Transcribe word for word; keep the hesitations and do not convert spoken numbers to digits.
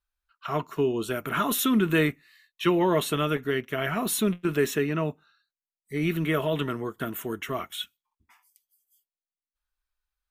How cool was that? But how soon did they, Joe Oros, another great guy, how soon did they say, you know, even Gail Halderman worked on Ford trucks?